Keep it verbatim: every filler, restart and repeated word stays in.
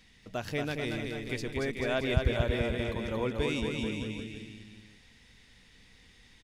Cartagena que, que se puede quedar y esperar el contragolpe y, y